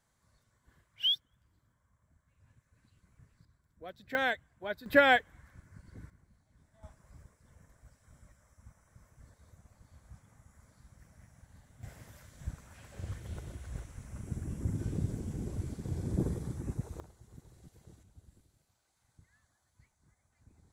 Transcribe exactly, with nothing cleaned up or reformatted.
Watch the track. Watch the track.